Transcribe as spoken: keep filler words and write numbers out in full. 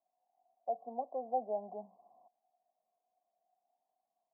Почему-то за деньги.